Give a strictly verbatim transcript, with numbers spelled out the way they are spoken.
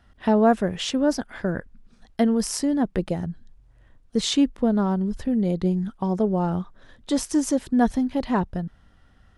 However, she wasn't hurt, and was soon up again. The sheep went on with her knitting all the while, just as if nothing had happened.